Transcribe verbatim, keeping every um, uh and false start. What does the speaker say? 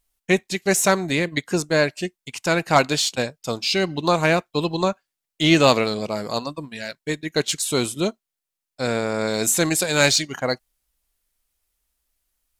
Patrick ve Sam diye bir kız bir erkek iki tane kardeşle tanışıyor ve bunlar hayat dolu buna iyi davranıyorlar abi, anladın mı yani? Patrick açık sözlü. Eee Sam ise enerjik bir karakter.